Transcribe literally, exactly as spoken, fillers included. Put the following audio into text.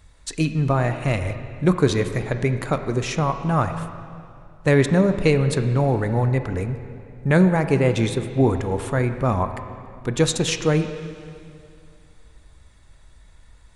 eaten by a hare look as if they had been cut with a sharp knife. There is no appearance of gnawing or nibbling, no ragged edges of wood or frayed bark, but just a straight,